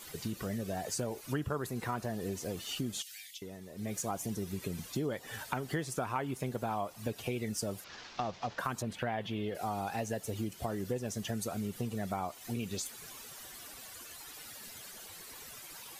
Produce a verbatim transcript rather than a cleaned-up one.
deeper into that. So repurposing content is a huge strategy, and it makes a lot of sense if you can do it. I'm curious as to how you think about the cadence of of, of content strategy, uh, as that's a huge part of your business in terms of, I mean, thinking about we need just